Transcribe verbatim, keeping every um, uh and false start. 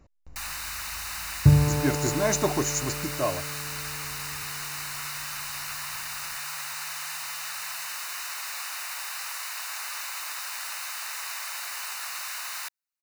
Сбер, ты знаешь, что хочешь? Воспитала.